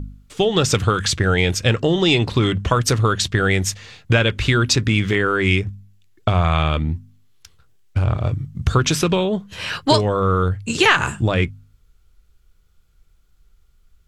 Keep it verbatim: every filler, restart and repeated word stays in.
fullness of her experience and only include parts of her experience that appear to be very um, uh, purchasable well, or yeah, like